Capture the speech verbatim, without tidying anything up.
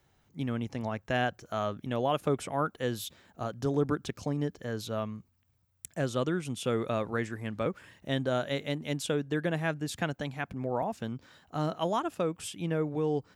you know, anything like that. Uh, you know, a lot of folks aren't as uh, deliberate to clean it as um, as others, and so uh, raise your hand, Bo. And uh, and and so they're going to have this kind of thing happen more often. Uh, a lot of folks, you know, will